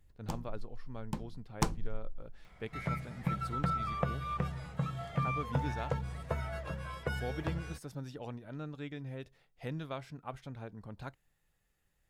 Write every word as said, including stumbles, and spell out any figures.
Dann haben wir also auch schon mal einen großen Teil wieder äh, weggeschafft an Infektionsrisiko. Aber wie gesagt, Vorbedingung ist, dass man sich auch an die anderen Regeln hält. Hände waschen, Abstand halten, Kontakt.